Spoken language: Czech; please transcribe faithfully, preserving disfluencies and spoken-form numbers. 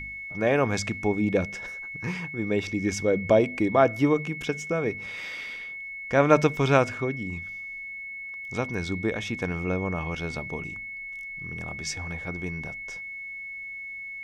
nejenom hezky povídat, vymýšlí ty svoje bajky, má divoký představy. Kam na to pořád chodí? Zatne zuby, až jí ten vlevo nahoře zabolí. Měla by si ho nechat vyndat.